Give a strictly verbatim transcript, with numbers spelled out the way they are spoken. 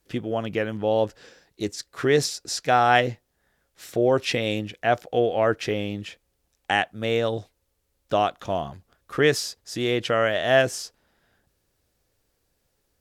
people want to get involved, it's Chris Sky for change, F O R change, at mail dot com. Chris, C H R I S,